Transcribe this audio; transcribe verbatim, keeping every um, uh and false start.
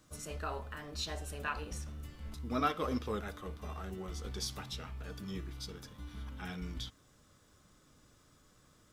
It's the same goal and shares the same values. When I got employed at COPA, I was a dispatcher at the Newby facility, and